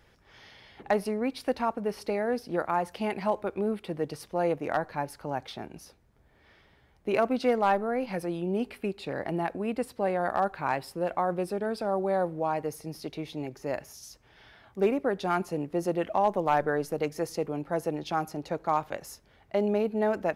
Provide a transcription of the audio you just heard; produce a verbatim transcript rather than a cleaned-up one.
As you reach the top of the stairs, your eyes can't help but move to the display of the archives collections. The L B J Library has a unique feature in that we display our archives so that our visitors are aware of why this institution exists. Lady Bird Johnson visited all the libraries that existed when President Johnson took office and made note that